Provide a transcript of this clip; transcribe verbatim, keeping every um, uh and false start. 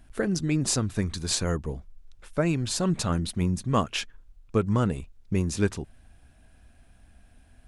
Friends mean something to the cerebral. Fame sometimes means much, but money means little.